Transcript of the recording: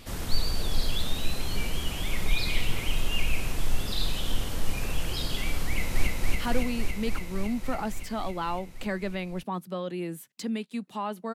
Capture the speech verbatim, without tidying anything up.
How do we make room for us to allow caregiving responsibilities to make you pause work